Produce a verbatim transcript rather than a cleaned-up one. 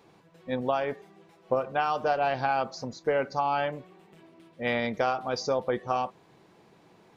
in life. But now that I have some spare time and got myself a top